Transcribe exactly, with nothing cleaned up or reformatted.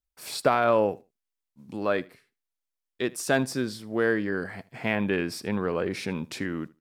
style, like it senses where your hand is in relation to